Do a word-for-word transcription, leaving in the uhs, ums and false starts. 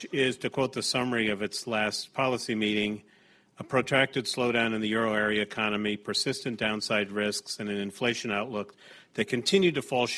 is, to quote the summary of its last policy meeting, a protracted slowdown in the euro area economy, persistent downside risks, and an inflation outlook that continue to fall